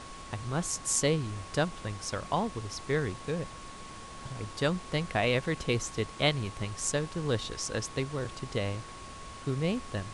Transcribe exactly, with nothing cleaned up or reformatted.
I must say your dumplings are always very good, but I don't think I ever tasted anything so delicious as they were today. Who made them?